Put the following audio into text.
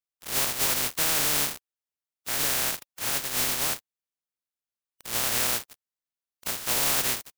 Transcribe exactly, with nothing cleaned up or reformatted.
وهو مثال على هذا المنوال. ظاهرة الخوارج